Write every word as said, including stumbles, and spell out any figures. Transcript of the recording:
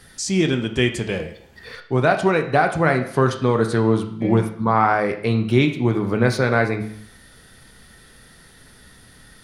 see it in the day-to-day? Well, that's when it, that's when I first noticed it was with my engage with Vanessa and I's